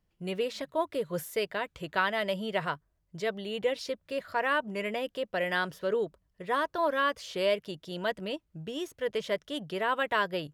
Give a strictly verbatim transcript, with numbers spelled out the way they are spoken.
निवेशकों के गुस्से का ठिकाना नहीं रहा जब लीडरशिप के खराब निर्णय के परिणामस्वरूप रातों रात शेयर की कीमत में बीस प्रतिशत की गिरावट आ गई।